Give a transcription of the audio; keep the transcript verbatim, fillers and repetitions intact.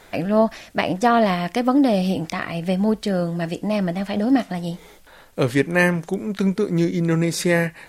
Bạn Lô, bạn cho là cái vấn đề hiện tại về môi trường mà Việt Nam mình đang phải đối mặt là gì? Ở Việt Nam cũng tương tự như Indonesia,